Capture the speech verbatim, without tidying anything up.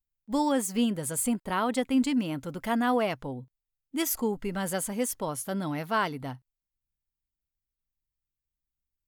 Boas-vindas à central de atendimento do canal Apple. Desculpe, mas essa resposta não é válida.